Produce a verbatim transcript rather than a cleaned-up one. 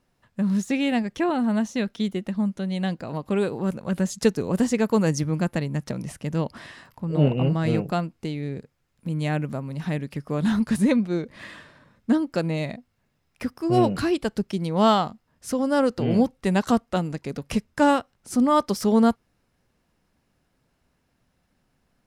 でも不思議、なんか今日の話を聞いてて本当になんか、まあ、これ私ちょっと私が今度は自分語りになっちゃうんですけど、この甘い予感っていうミニアルバムに入る曲はなんか全部なんかね、曲を書いた時にはそうなると思ってなかったんだけど、うん、結果その後そうなって